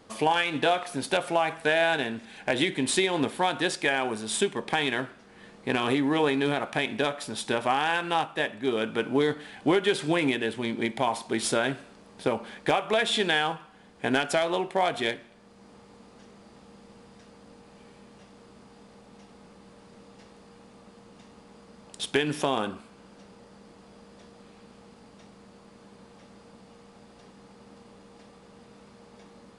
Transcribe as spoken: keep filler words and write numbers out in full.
flying ducks and stuff like that. And as you can see on the front, this guy was a super painter. You know, he really knew how to paint ducks and stuff. I'm not that good, but we're we're just wing it, as we, we possibly say. So God bless you now, and that's our little project. It's been fun.